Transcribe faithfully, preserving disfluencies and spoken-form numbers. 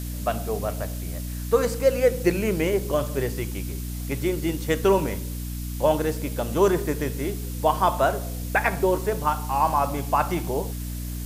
बन के उभर सकती है। तो इसके लिए दिल्ली में एक कॉन्स्पिरेसी की गई कि जिन जिन क्षेत्रों में कांग्रेस की कमजोर स्थिति थी वहां पर बैकडोर से आम आदमी पार्टी को